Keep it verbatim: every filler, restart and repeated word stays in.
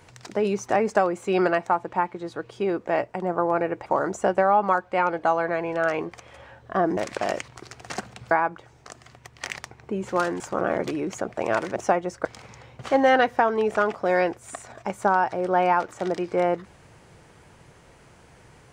They used to, I used to always see them, and I thought the packages were cute, but I never wanted to pay for them. So they're all marked down a dollar ninety-nine. Um, but grabbed these ones when I already used something out of it. So I just grabbed. And then I found these on clearance. I saw a layout somebody did